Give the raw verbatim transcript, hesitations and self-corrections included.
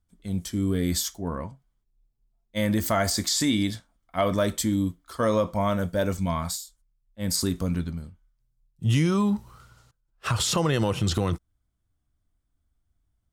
into a squirrel. And if I succeed, I would like to curl up on a bed of moss and sleep under the moon. You have so many emotions going